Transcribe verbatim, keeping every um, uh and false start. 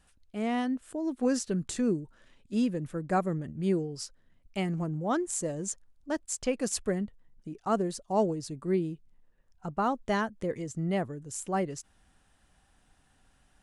and full of wisdom too, even for government mules. And when one says, "Let's take a sprint," the others always agree. About that there is never the slightest